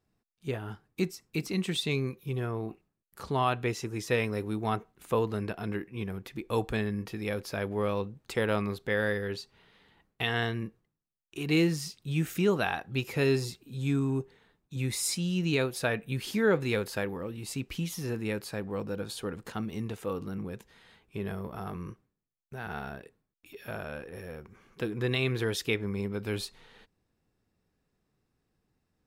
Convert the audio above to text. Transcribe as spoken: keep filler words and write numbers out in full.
Yeah, it's it's interesting, you know, Claude basically saying like we want Fodlan to under, you know, to be open to the outside world, tear down those barriers. And it is, you feel that because you you see the outside, you hear of the outside world, you see pieces of the outside world that have sort of come into Fodlan with, you know, um, uh, uh, uh, the the names are escaping me, but there's